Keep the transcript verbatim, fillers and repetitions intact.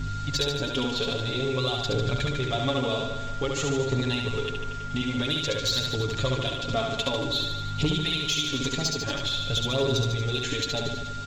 He turned to her daughter, and the young mulatto, accompanied by Manuel, went for a walk in the neighbourhood, leaving Benito to settle with the commandant about the tolls, he being chief of the custom house, as well as of the military establishment.